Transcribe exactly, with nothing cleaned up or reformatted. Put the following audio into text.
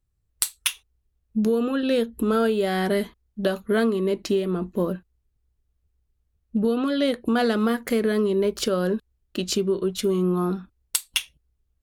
Bur mulik ma oyare dok rangine tye mapol. Bur mulik ma lamakke rangine col kicibo ocung i ngom.